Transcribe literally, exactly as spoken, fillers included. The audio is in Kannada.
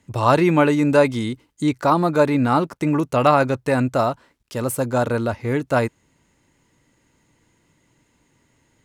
ಭಾರೀ ಮಳೆಯಿಂದಾಗಿ ಈ ಕಾಮಗಾರಿ ನಾಲ್ಕ್ ತಿಂಗ್ಳು ತಡ ಆಗತ್ತೆ ಅಂತ ಕೆಲಸಗಾರ್ರೆಲ್ಲ ಹೇಳ್ತಾ ಇದ್ದಾರೆ.